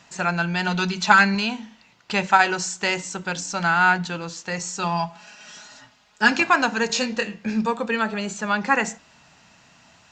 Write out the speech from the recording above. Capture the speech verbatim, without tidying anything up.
saranno almeno dodici anni che fai lo stesso personaggio, lo stesso... Anche quando recente, poco prima che venisse a mancare,